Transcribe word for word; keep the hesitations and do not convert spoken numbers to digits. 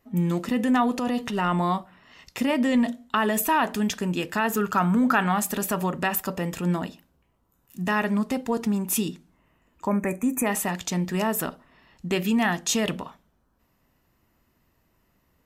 Nu cred în autoreclamă, cred în a lăsa atunci când e cazul ca munca noastră să vorbească pentru noi. Dar nu te pot minți. Competiția se accentuează, devine acerbă.